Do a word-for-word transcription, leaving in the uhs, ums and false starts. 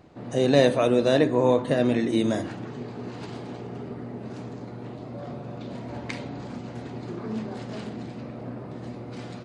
أي لا يفعل ذلك وهو كامل الإيمان.